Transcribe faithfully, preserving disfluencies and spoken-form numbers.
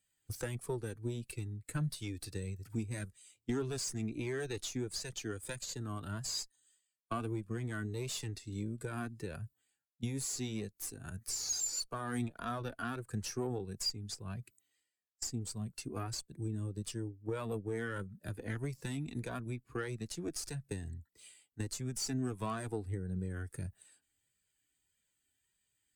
Thankful that we can come to you today, that we have your listening ear, that you have set your affection on us. Father, we bring our nation to you, God. Uh, you see it uh, spiraling out of, out of control, it seems like. It seems like to us, but we know that you're well aware of, of everything. And God, we pray that you would step in, that you would send revival here in America.